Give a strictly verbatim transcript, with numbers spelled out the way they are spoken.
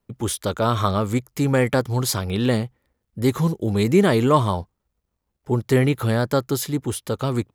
हीं पुस्तकां हांगां विकतीं मेळटात म्हूण सांगिल्लें देखून उमेदीन आयिल्लों हांव, पूण तेणीं खंय आतां तसलीं पुस्तकां विक